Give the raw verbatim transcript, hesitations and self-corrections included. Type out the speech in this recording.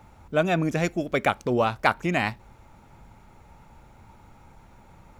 แล้วไงมึงจะให้กูไปกักตัวกักที่ไหน